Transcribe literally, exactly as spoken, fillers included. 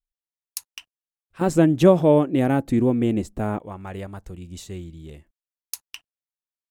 Hassan Joho nĩ aratuirwo minista wa marĩa matũrigicĩirie.